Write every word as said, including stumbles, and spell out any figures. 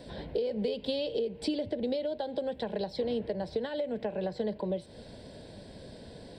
eh, de que eh, Chile esté primero, tanto en nuestras relaciones internacionales, nuestras relaciones comerciales,